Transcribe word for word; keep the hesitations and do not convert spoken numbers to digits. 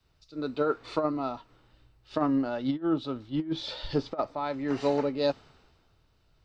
in the dirt from uh, from uh, years of use. It's about five years old, I guess.